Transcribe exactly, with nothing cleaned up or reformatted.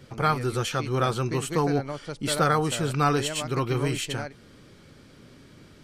Naprawdę zasiadły razem do stołu i starały się znaleźć drogę wyjścia.